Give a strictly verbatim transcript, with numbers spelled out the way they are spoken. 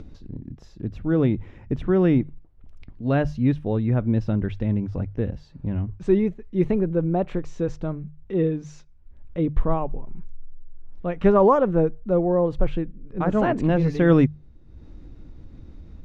it's it's really it's really less useful. You have misunderstandings like this, you know. So you th- you think that the metric system is a problem, like because a lot of the the world, especially in the I don't necessarily.